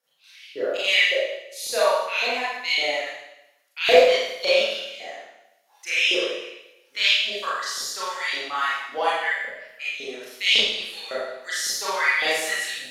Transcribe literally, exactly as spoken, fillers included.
Sure. And so I have been I've been thanking him daily. Thank you for restoring my wonder and you. Thank you for restoring my sense of